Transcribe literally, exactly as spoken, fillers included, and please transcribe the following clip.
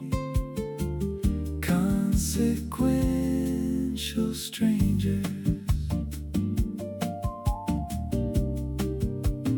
Consequential strangers.